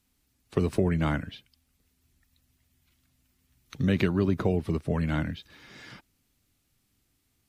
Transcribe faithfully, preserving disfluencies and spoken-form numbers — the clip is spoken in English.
for the 49ers. Make it really cold for the 49ers.